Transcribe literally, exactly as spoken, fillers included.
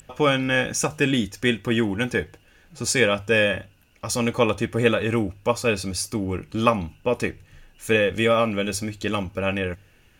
På en satellitbild på jorden typ, så ser du att det, alltså om du kollar typ på hela Europa så är det som en stor lampa typ. För det, vi använder så mycket lampor här nere.